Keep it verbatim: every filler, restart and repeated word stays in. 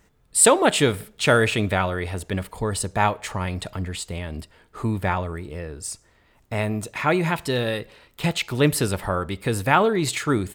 So much of Cherishing Valerie has been, of course, about trying to understand who Valerie is and how you have to catch glimpses of her, because Valerie's truth